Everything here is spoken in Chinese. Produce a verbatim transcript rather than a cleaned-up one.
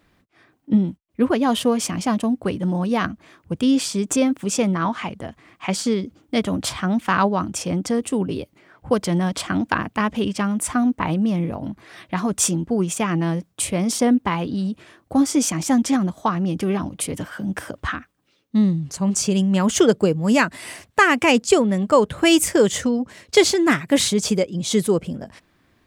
嗯，如果要说想象中鬼的模样，我第一时间浮现脑海的还是那种长发往前遮住脸，或者呢长发搭配一张苍白面容，然后颈部以下呢全身白衣，光是想象这样的画面就让我觉得很可怕。嗯，从麒麟描述的鬼模样，大概就能够推测出这是哪个时期的影视作品了。